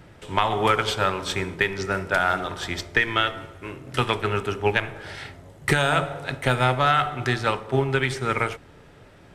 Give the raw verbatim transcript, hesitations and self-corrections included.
malwares, els intents d'entrar en el sistema, tot el que nosaltres vulguem, que quedava des del punt de vista de responsabilitat